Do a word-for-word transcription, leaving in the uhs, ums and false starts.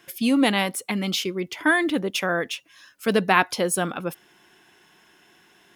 a few minutes, and then she returned to the church for the baptism of a